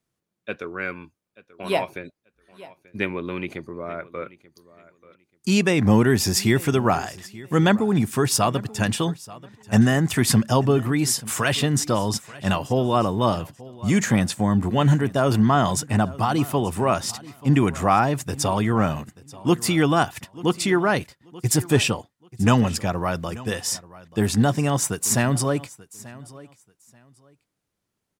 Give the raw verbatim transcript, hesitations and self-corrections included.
at the rim at the on yeah. offense yeah. than what Looney can provide. But eBay Motors is here for the ride. Remember when you first saw the potential? And then through some elbow grease, fresh installs, and a whole lot of love, you transformed one hundred thousand miles and a body full of rust into a drive that's all your own. Look to your left. Look to your right. It's official. No one's got a ride like this. There's nothing else that sounds like